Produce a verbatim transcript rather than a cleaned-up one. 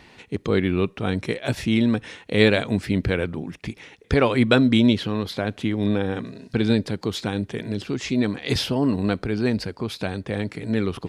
e poi ridotto anche a film, era un film per adulti. Però i bambini sono stati una presenza costante nel suo cinema e sono una presenza costante anche nello